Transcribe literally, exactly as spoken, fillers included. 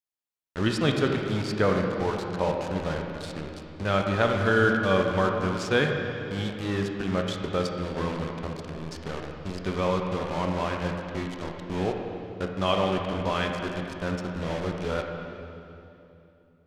I recently took an e-scouting course called Treeline Pursuit. Now, if you haven't heard of Mark Livesey, he is pretty much the best in the world when it comes to e-scouting. He's developed an online educational tool that not only combines his extensive knowledge at